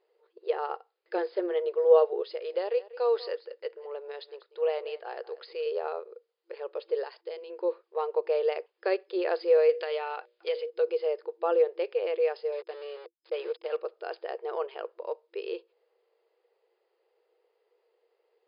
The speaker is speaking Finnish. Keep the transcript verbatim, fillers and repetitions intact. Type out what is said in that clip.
Ja myös semmoinen niin kuin luovuus ja idearikkaus, että et mulle myös niin kuin tulee niitä ajatuksia ja helposti lähtee niin kuin vaan kokeilemaan kaikkia asioita. Ja, ja sitten toki se, että kun paljon tekee eri asioita, niin se just helpottaa sitä, että ne on helppo oppia.